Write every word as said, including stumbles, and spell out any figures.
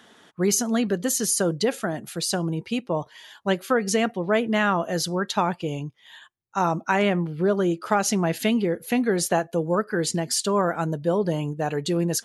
recently, but this is so different for so many people. Like, for example, right now, as we're talking, um, I am really crossing my finger, fingers that the workers next door on the building that are doing this